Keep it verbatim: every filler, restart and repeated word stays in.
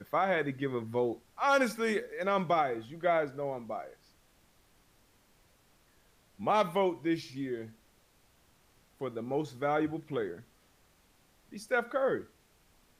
if I had to give a vote, honestly, and I'm biased, you guys know I'm biased. My vote this year for the most valuable player is Steph Curry.